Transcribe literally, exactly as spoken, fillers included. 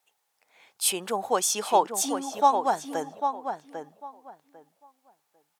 群众获悉后惊慌万分。